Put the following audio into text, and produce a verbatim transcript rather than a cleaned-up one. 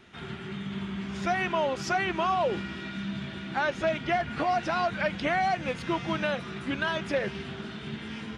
Same old, same old. As they get caught out again, it's Kukuna United.